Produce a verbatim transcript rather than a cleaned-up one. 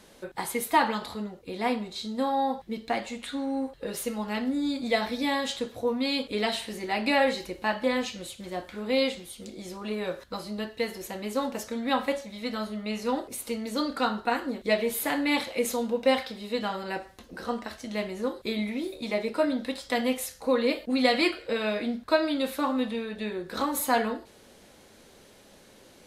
assez stable entre nous. Et là il me dit non mais pas du tout, euh, c'est mon ami, il y a rien, je te promets. Et là je faisais la gueule, j'étais pas bien, je me suis mise à pleurer, je me suis isolée euh, dans une autre pièce de sa maison parce que lui en fait il vivait dans une maison, c'était une maison de campagne, il y avait sa mère et son beau-père qui vivaient dans la grande partie de la maison et lui il avait comme une petite annexe collée où il avait euh, une, comme une forme de, de grand salon.